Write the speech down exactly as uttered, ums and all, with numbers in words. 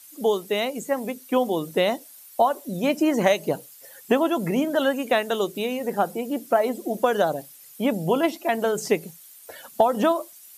बोलते हैं, इसे हम विक क्यों बोलते हैं और ये चीज है क्या। देखो जो ग्रीन कलर की कैंडल होती है ये दिखाती है कि प्राइस ऊपर जा रहा है, ये बुलिश कैंडल स्टिक है। और जो